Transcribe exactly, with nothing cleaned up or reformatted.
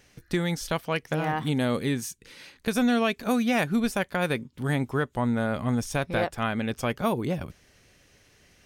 doing stuff like that, yeah. you know, is because then they're like, oh yeah, who was that guy that ran grip on the on the set that yep. time? And it's like, oh yeah,